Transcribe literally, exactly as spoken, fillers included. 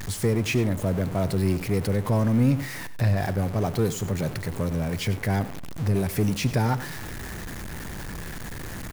Sferici, nel quale abbiamo parlato di creator economy, eh, abbiamo parlato del suo progetto che è quello della ricerca della felicità.